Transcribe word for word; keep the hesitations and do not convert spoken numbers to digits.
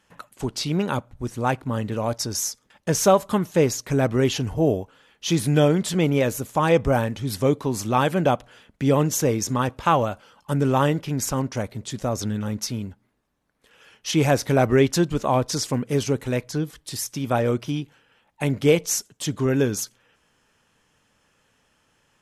for teaming up with like-minded artists. A self-confessed collaboration whore, she's known to many as the firebrand whose vocals livened up Beyoncé's My Power on the Lion King soundtrack in two thousand nineteen. She has collaborated with artists from Ezra Collective to Steve Aoki and Ghetts to Gorillaz.